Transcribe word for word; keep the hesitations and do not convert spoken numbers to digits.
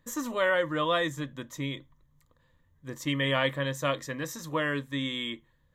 This is where I realized that the team, the team A I kind of sucks, and this is where the